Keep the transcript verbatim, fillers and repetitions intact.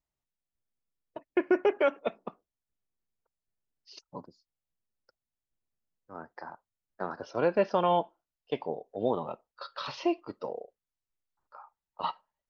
そうです。なんか、なんかそれでその、結構思うのが、か稼ぐと、かあ、